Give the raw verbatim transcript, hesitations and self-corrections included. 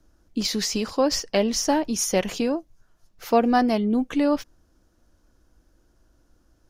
y sus hijos Elsa y Sergio forman el núcleo